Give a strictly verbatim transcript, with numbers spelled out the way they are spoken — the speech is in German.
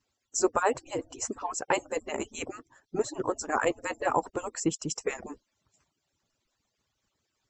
Sobald wir in diesem Haus Einwände erheben, müssen unsere Einwände auch berücksichtigt werden.